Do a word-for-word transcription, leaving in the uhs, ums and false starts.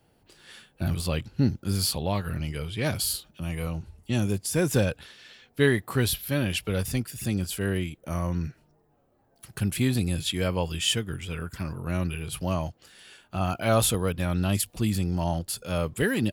And I was like, hmm, is this a lager? And he goes, yes. And I go, yeah, that says that. Very crisp finish, but I think the thing that's very um, confusing is you have all these sugars that are kind of around it as well. Uh, I also wrote down nice, pleasing malt, uh, very